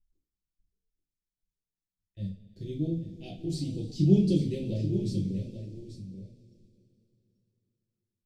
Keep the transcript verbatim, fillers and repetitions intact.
네. 그리고 아 혹시 이거 기본적인 내용도 아니고 기본적인 내용도 아니고 모르시는 거예요?